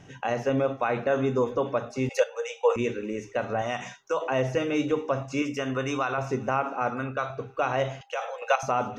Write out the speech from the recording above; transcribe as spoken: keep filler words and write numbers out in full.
ऐसे में फाइटर भी दोस्तों पच्चीस जनवरी को ही रिलीज कर रहे हैं। तो ऐसे में जो पच्चीस जनवरी वाला सिद्धार्थ आनंद का तुक्का है, क्या उनका साथ